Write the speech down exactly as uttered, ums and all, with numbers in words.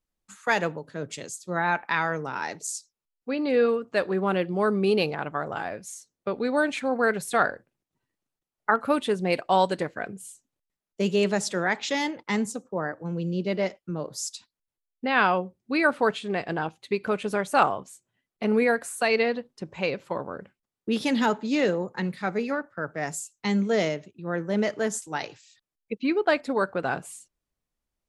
incredible coaches throughout our lives. We knew that we wanted more meaning out of our lives, but we weren't sure where to start. Our coaches made all the difference. They gave us direction and support when we needed it most. Now, we are fortunate enough to be coaches ourselves, and we are excited to pay it forward. We can help you uncover your purpose and live your limitless life. If you would like to work with us,